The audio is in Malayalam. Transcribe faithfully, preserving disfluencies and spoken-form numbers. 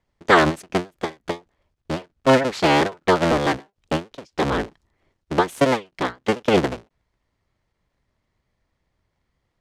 താമസിക്കുന്ന സ്ഥലത്ത് എപ്പോഴും ഷെയർ ഓട്ടോകളുള്ളത് എനിക്കിഷ്ടമാണ്. ബസ്സിനായി കാത്തിരിക്കേണ്ടതില്ല.